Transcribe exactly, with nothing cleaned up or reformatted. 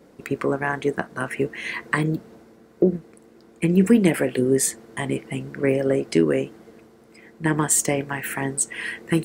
people around you that love you, and and we never lose anything really, do we? Namaste, my friends. Thank